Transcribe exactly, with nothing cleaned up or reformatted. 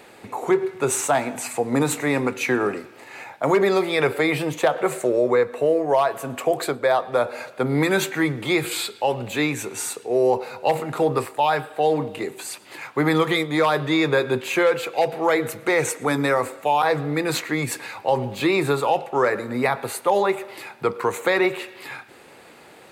Equip the saints for ministry and maturity. And we've been looking at Ephesians chapter four, where Paul writes and talks about the, the ministry gifts of Jesus, or often called the fivefold gifts. We've been looking at the idea that the church operates best when there are five ministries of Jesus operating: the apostolic, the prophetic,